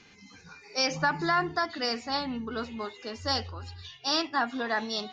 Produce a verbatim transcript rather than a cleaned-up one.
Esta planta crece en los bosques secos, en afloramientos.